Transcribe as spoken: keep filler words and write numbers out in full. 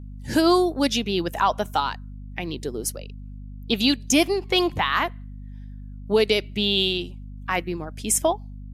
Who would you be without the thought, I need to lose weight? If you didn't think that, would it be, I'd be more peaceful?